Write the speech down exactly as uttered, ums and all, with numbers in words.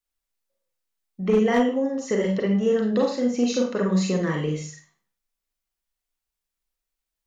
Del álbum se desprendieron dos sencillos promocionales.